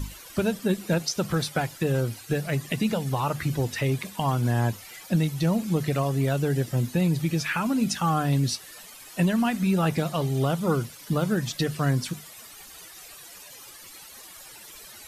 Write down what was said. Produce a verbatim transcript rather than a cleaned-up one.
But that, that's the perspective that I, I think a lot of people take on that, and they don't look at all the other different things, because how many times, and there might be like a, a lever leverage difference.